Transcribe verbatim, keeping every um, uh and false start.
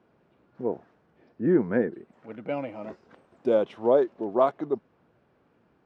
Well, you maybe. With the bounty hunter. That's right. We're rocking the